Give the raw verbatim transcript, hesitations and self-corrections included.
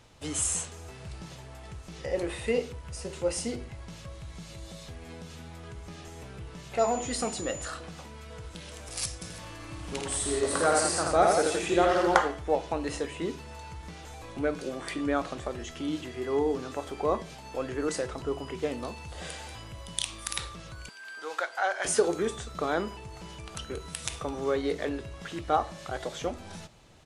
vis. Elle fait cette fois-ci quarante-huit centimètres. Donc c'est assez sympa, ça suffit largement pour pouvoir prendre des selfies. Ou même pour vous filmer en train de faire du ski, du vélo ou n'importe quoi. Bon, du vélo ça va être un peu compliqué à une main. Donc assez robuste quand même. Parce que comme vous voyez elle ne plie pas à la torsion.